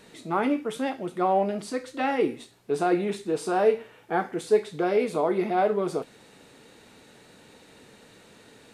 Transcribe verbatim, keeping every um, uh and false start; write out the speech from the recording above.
ninety percent was gone in six days. As I used to say, after six days, all you had was a